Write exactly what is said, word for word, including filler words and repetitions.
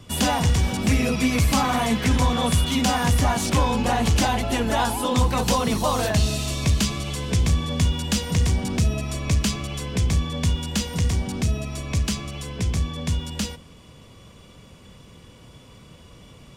We'll be fine 雲の隙間差し込んだ光照らすその顔に惚れ